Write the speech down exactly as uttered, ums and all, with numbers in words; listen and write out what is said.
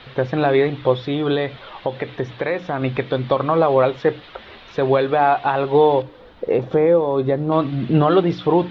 te hacen la vida imposible o que te estresan y que tu entorno laboral se, se vuelve a algo eh, feo, ya no, no lo disfrutas.